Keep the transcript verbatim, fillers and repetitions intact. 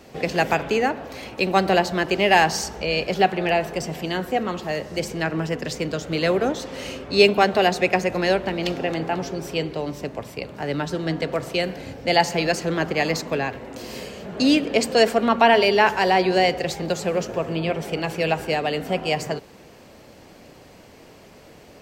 que es la partida. En cuanto a las matineras, eh, es la primera vez que se financian, vamos a destinar más de trescientos mil euros. Y en cuanto a las becas de comedor, también incrementamos un ciento once por ciento, además de un veinte por ciento de las ayudas al material escolar. Y esto de forma paralela a la ayuda de trescientos euros por niño recién nacido en la Ciudad de Valencia, que ya está